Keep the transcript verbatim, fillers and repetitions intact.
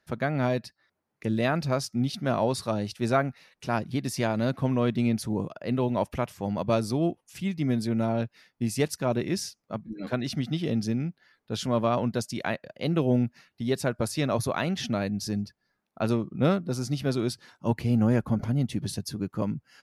Vergangenheit gelernt hast, nicht mehr ausreicht. Wir sagen, klar, jedes Jahr ne, kommen neue Dinge hinzu, Änderungen auf Plattformen, aber so vieldimensional, wie es jetzt gerade ist, ja. kann ich mich nicht entsinnen, das schon mal war und dass die Änderungen, die jetzt halt passieren, auch so einschneidend sind. Also, ne, dass es nicht mehr so ist, okay, neuer Companion-Typ ist dazugekommen